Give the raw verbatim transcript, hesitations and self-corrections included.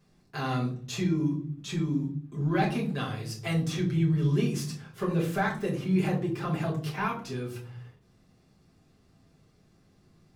um, to, to recognize and to be released from the fact that he had become held captive